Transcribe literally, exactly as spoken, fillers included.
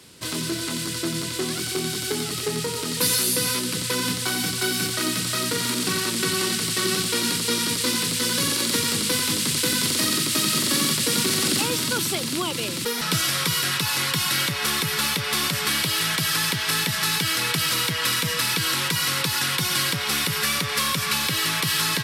Esto se mueve.